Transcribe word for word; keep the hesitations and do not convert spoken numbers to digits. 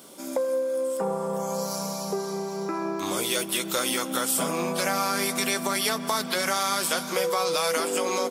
Моя дикая Кассандра, игривая подра, затмевала разум.